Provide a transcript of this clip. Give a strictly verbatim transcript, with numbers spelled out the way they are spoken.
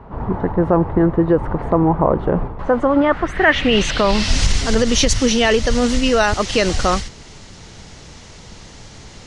Takie zamknięte dziecko w samochodzie. Zadzwoniła po straż miejską, a gdyby się spóźniali, to bym wybiła okienko.